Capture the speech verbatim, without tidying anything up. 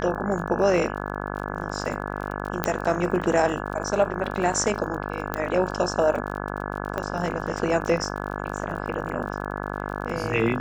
faltó como un poco de, no sé, intercambio cultural. Para hacer la primera clase, como que me habría gustado saber cosas de los estudiantes extranjeros, digamos. Eh, sí.